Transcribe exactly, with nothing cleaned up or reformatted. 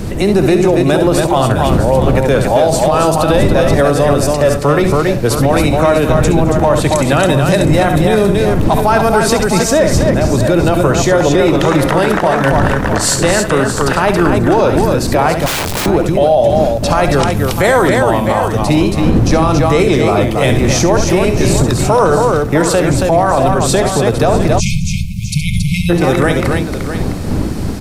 Individual medalist honors. Oh, look at this. All smiles today. That's Arizona's Ted Purdy. This morning he carded a two under par sixty-nine, and then in the afternoon, a five under sixty-six. And that was good enough for a share of the lead. Purdy's playing partner was Stanford's Tiger Woods. This guy can do it all. Tiger very long off the tee. John Daly-like, and his short game is superb. Here's setting par on number six with a delicate to the drink.